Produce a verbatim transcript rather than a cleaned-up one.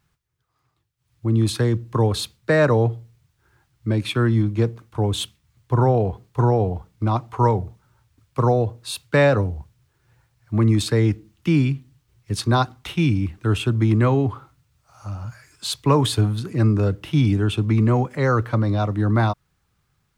When you say prospero, make sure you get pros, pro, pro, not pro. Prospero. And when you say ti, it's not T. There should be no uh, explosives in the T. There should be no air coming out of your mouth.